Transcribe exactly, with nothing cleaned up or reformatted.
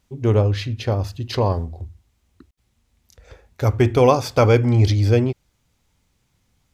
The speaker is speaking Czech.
do další části článku. Kapitola Stavební řízení